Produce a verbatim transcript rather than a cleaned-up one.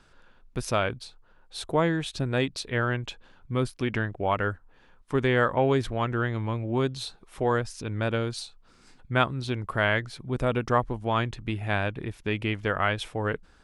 Besides, squires to knights errant mostly drink water, for they are always wandering among woods, forests, and meadows, mountains and crags, without a drop of wine to be had if they gave their eyes for it.